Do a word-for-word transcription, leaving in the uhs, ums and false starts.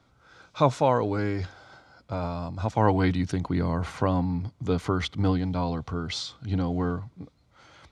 How far away, um, how far away do you think we are from the first million dollar purse? You know, we're